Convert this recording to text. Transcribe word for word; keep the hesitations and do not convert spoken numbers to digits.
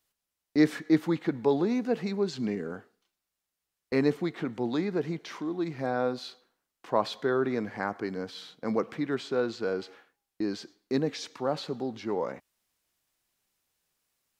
If, if we could believe that he was near, and if we could believe that he truly has prosperity and happiness, and what Peter says as is inexpressible joy,